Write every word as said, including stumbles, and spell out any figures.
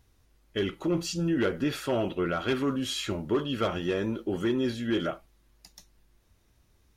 Elle continue à défendre la révolution bolivarienne au Venezuela.